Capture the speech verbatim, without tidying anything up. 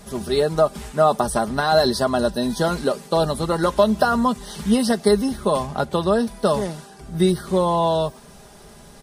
sufriendo, no va a pasar nada, le llama la atención, lo, todos nosotros lo contamos. ¿Y ella qué dijo a todo esto? ¿Qué? Dijo...